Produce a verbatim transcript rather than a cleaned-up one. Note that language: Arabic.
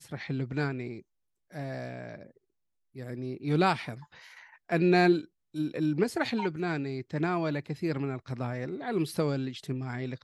المسرح اللبناني آه يعني يلاحظ أن المسرح اللبناني تناول كثير من القضايا على المستوى الاجتماعي